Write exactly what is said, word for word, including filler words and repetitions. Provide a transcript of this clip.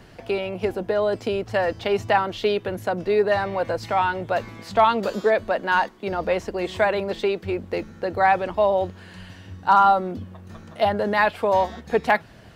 His ability to chase down sheep and subdue them with a strong but strong but grip, but not, you know, basically shredding the sheep. He, the, the grab and hold, um, and the natural protect.